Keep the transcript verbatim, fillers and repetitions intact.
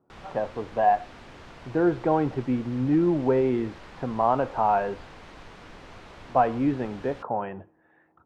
podcast was that there's going to be new ways to monetize by using Bitcoin.